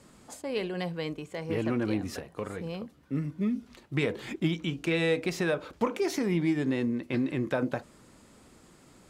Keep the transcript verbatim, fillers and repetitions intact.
Sí, el lunes veintiséis de septiembre. El lunes veintiséis, correcto. ¿Sí? Uh-huh. Bien, ¿y, y qué, qué se da? ¿Por qué se dividen en, en, en tantas